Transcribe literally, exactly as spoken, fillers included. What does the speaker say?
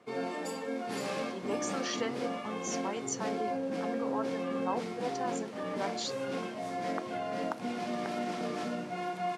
Die wechselständigen und zweizeilig angeordneten Laubblätter sind in Blattstielen.